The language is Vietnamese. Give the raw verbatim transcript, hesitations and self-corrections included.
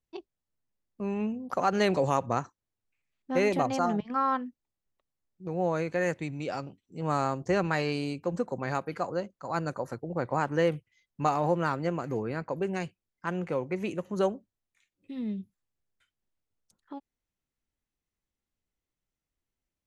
Ừ, cậu ăn nêm cậu hợp à? Vâng, Thế cho bảo nêm là sao? mới ngon. Đúng rồi, cái này là tùy miệng. Nhưng mà thế là mày công thức của mày hợp với cậu đấy. Cậu ăn là cậu phải cũng phải có hạt nêm. Mà hôm làm nhá, mà đổi nhá, cậu biết ngay. Ăn kiểu cái vị nó không giống. Ừ. Không.